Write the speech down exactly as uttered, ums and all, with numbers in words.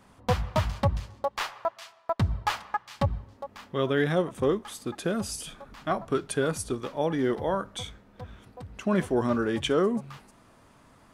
Well, there you have it, folks. The test, output test of the AudioArt twenty-four hundred H O.